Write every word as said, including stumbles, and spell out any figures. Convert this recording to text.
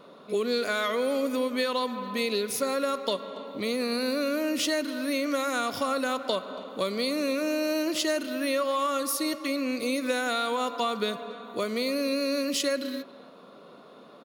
قل أعوذ برب الفلق من شر ما خلق ومن شر غاسق إذا وقب ومن شر